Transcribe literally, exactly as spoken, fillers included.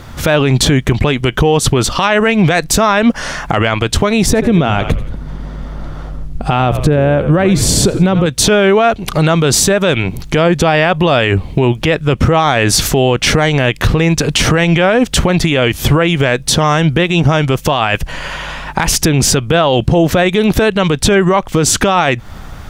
Failing to complete the course was Hiring, that time around the twenty second mark. After race number two, uh, number seven, Go Diablo will get the prize for trainer Clint Trengo, twenty oh three that time, begging home the five. Aston Sabel, Paul Fagan, third number two, Rock the Sky.